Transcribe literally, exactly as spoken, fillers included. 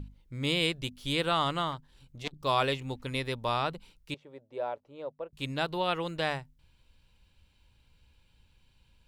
में एह् दिक्खियै र्‌हान आं जे कालज मुक्कने दे बाद किश विद्यार्थियें उप्पर किन्ना दुहार होंदा ऐ।